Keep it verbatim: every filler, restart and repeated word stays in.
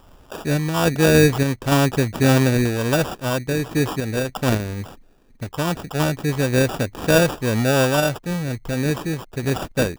Imago and parts of Germany are less audacious in their claims. The consequences of their success were more lasting and pernicious to the state.